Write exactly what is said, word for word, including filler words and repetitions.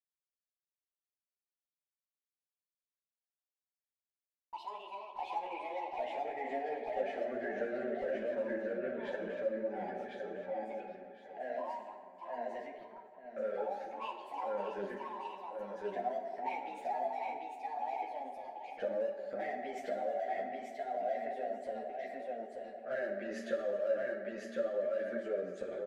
I am Beast Canavar, I am Beast Canavar, I am Beast Canavar, I am Beast Canavar.